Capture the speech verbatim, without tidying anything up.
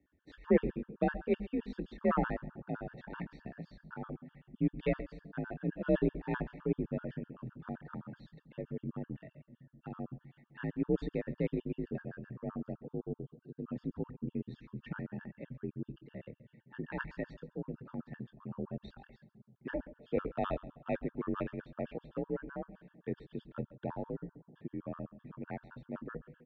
is free, but if you subscribe uh, to Access, um, you get uh, an early ad-free version of the podcast every Monday. Um, and you also get a daily newsletter that rounds up all the most important news from China every weekday, and access to all of the content on our website. Yeah, so uh, I think we're running a special still right now. It's just a dollar to uh, become an Access member.